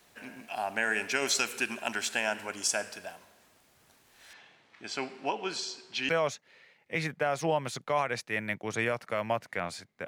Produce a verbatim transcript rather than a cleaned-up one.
uh, Mary and Joseph didn't understand what he said to them. Yeah, so what was Jesus? Teos esitetään Suomessa kahdesti ennen kuin se jatkaa matkaansa sitten